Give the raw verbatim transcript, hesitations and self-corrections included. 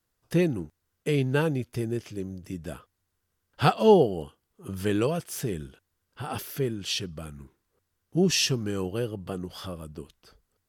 תנו אינה ניתנת למדידה. האור ולא הצל, האפל שבנו, הוא שמעורר בנו חרדות.